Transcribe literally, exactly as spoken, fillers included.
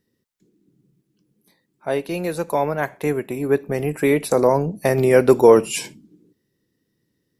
Hiking is a common activity with many trails along and near the gorge.